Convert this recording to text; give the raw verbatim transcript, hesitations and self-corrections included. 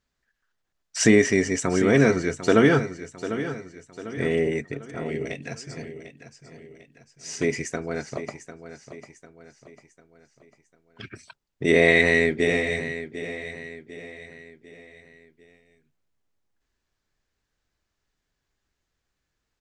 Sí, sí, sí, está muy buena, socio. ¿Se lo vio? ¿Se lo vio? Sí, sí, está muy buena, socio. Sí, sí, están buenas papas. Bien, bien, bien, bien, bien, bien.